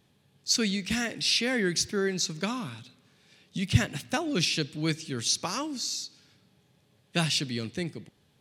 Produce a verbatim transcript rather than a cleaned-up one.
So you can't share your experience of God. You can't fellowship with your spouse. That should be unthinkable.